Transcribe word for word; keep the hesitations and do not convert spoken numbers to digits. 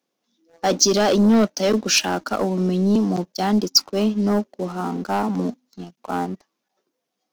agira inyota yo gushaka ubumenyi mu byanditswe no guhanga mu Kinyarwanda